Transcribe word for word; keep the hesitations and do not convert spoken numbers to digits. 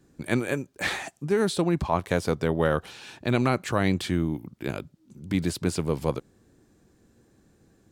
And and there are so many podcasts out there where, and I'm not trying to uh, be dismissive of other